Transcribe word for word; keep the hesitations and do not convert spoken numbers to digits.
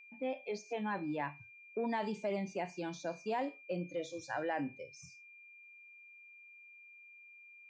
es que no había una diferenciación social entre sus hablantes.